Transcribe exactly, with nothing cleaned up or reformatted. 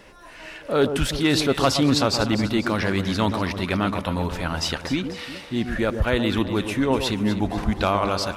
Euh, tout ce qui est slot racing, ça, ça a débuté quand j'avais dix ans, quand j'étais gamin, quand on m'a offert un circuit. Et puis après, les autres voitures, c'est venu beaucoup plus tard. Là, ça